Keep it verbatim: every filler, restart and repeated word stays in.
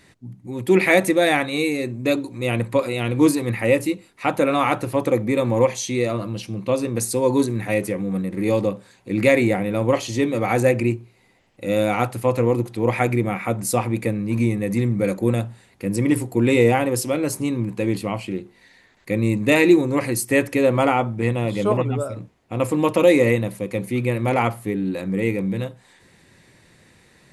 وطول حياتي بقى يعني ايه ده ج- يعني ب- يعني جزء من حياتي، حتى لو انا قعدت فتره كبيره ما اروحش أو مش منتظم، بس هو جزء من حياتي عموما الرياضه. الجري يعني لو ما بروحش جيم ابقى عايز اجري. آه، قعدت فتره برضو كنت بروح اجري مع حد صاحبي، كان يجي يناديلي من البلكونه. كان زميلي في الكليه يعني، بس بقالنا سنين ما بنتقابلش، ما اعرفش ليه. كان يديها ونروح استاد كده، ملعب هنا جنبنا. الشغل انا في بقى. انا في المطريه هنا، فكان في جن- ملعب في الامريه جنبنا.